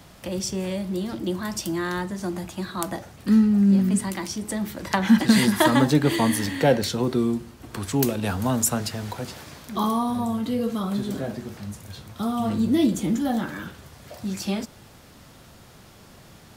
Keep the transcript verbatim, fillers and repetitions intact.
给一些零零花钱啊，这种的挺好的。嗯，也非常感谢政府他们。就是咱们这个房子盖的时候都补助了两万三千块钱。哦，这个房子。就是盖这个房子的时候。哦，以那以前住在哪儿啊？以前。